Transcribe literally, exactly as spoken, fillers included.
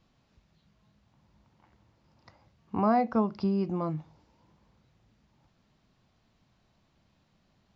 майкл киддман